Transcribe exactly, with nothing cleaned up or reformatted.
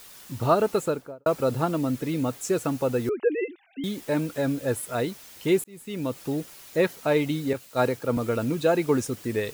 ಭಾರತ ಸರ್ಕಾರ ಪ್ರಧಾನಮಂತ್ರಿ ಮತ್ಸ್ಯ ಸಂಪದ ಯೋಜನೆ, P M M S I, K C C ಮತ್ತು ಎಫ್ ಐ ಡಿ ಎಫ್ ಕಾರ್ಯಕ್ರಮಗಳನ್ನು ಜಾರಿಗೊಳಿಸುತ್ತಿದೆ.